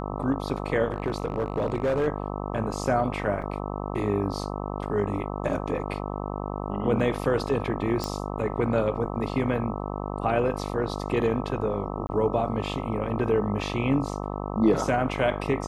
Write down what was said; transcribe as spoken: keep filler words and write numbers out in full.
groups of characters that work well together, and the soundtrack is pretty epic. Mm-hmm. When they first introduce, like when the when the human pilots first get into the robot machine, you know, into their machines, yeah. the soundtrack kicks